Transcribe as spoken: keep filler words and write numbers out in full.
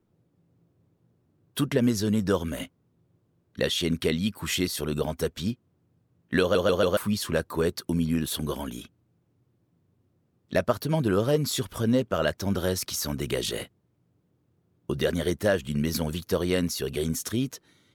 Toute la maisonnée dormait. La chienne Cali couchait sur le grand tapis, le rêve fouille sous la couette au milieu de son grand lit. L'appartement de Lorraine surprenait par la tendresse qui s'en dégageait. Au dernier étage d'une maison victorienne sur Green Street,